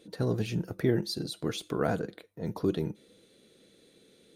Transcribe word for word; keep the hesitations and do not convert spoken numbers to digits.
Television appearances were sporadic, including